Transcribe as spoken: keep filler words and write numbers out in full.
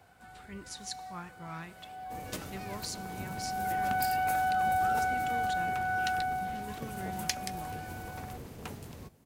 Prince was quite right. There was somebody else in the house. It was their daughter in her little room up in the wall.